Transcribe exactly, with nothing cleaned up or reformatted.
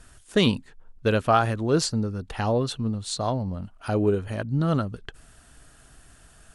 think that if I had listened to the Talisman of Solomon, I would have had none of it.